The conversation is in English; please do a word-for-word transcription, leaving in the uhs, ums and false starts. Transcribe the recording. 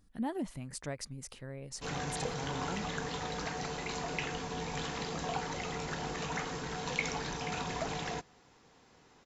Another thing strikes me as curious when it comes to Colorado.